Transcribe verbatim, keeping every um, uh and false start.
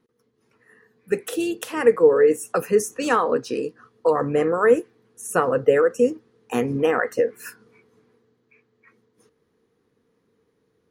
The key categories of his theology are memory, solidarity, and narrative.